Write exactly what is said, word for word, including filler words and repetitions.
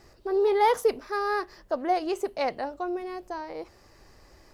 มันมีเลขสิบห้ากับเลขยี่สิบเอ็ดแล้วก็ไม่แน่ใจ